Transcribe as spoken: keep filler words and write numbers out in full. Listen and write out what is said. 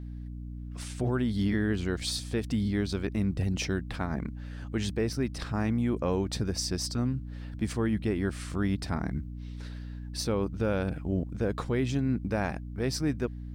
forty years or fifty years of indentured time, which is basically time you owe to the system before you get your free time. So the the equation that basically the